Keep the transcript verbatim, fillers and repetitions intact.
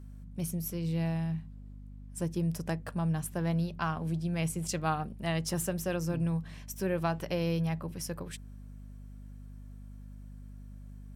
myslím si, že zatím to tak mám nastavený a uvidíme, jestli třeba časem se rozhodnu studovat i nějakou vysokou školu.